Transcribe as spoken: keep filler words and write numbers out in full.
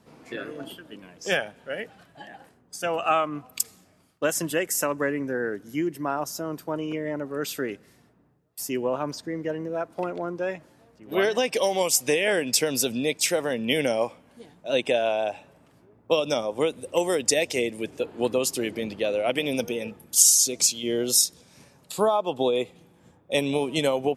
Sure, it should be nice. Yeah, right? Yeah. So, um, Les and Jake celebrating their huge milestone twenty-year anniversary. See Wilhelmscream getting to that point one day? We're, like, almost there in terms of Nick, Trevor, and Nuno. Yeah. Like, uh... Well, no, we're over a decade with the, well, those three have been together. I've been in the band six years, probably, and we'll, you know, we'll